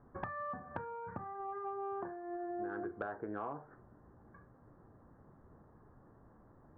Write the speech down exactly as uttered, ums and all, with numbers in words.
Now I'm just backing off.